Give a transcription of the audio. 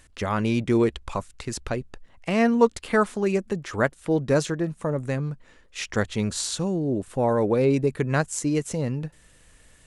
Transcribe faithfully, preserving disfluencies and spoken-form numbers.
Johnny Dooit puffed his pipe and looked carefully at the dreadful desert in front of them, stretching so far away they could not see its end.